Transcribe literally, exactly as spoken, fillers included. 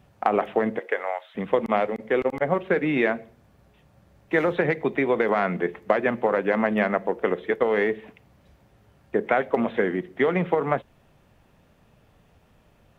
a las fuentes que nos informaron que lo mejor sería que los ejecutivos de Bandes vayan por allá mañana, porque lo cierto es que tal como se virtió la información,